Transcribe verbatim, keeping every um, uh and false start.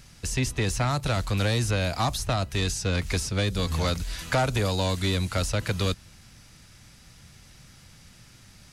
Sisties ātrāk un reizē apstāties, kas veido kaut kādu kardiologiem, kā saka, dot